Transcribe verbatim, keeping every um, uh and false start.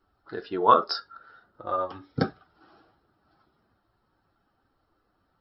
if you want. Um,